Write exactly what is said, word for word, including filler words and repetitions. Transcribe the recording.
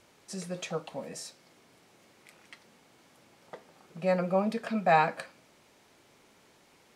This is the turquoise. Again, I'm going to come back